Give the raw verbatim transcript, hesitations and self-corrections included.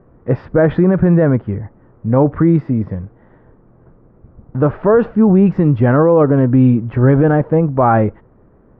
especially in a pandemic year. No preseason. The first few weeks in general are going to be driven, I think, by